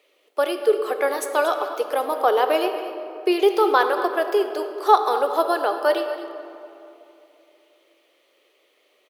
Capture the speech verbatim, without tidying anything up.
ପରି ଦୁର୍ଘଟଣାସ୍ଥଳ ଅତିକ୍ରମ କଲାବେଳେ ପୀଡ଼ିତମାନଙ୍କ ପ୍ରତି ଦୁଃଖ ଅନୁଭବ ନ କରି